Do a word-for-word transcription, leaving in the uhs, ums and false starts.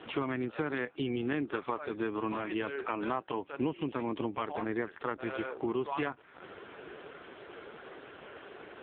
ci o amenințare iminentă față de vreun aliat al NATO. Nu suntem într-un parteneriat strategic cu Rusia.